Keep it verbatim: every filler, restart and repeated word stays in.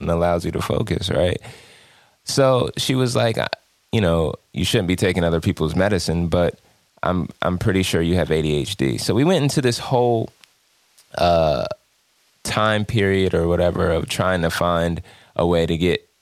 and allows you to focus, right? So she was like, you know, you shouldn't be taking other people's medicine, but I'm I'm pretty sure you have A D H D. So we went into this whole uh, time period or whatever of trying to find a way to get